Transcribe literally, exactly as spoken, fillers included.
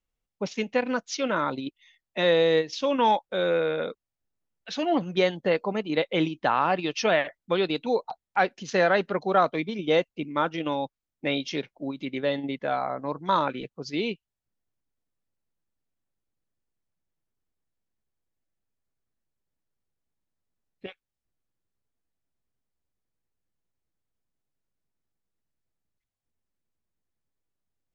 queste internazionali eh, sono, eh, sono un ambiente, come dire, elitario, cioè, voglio dire, tu hai- ti sarai procurato i biglietti, immagino, nei circuiti di vendita normali e così. Sì.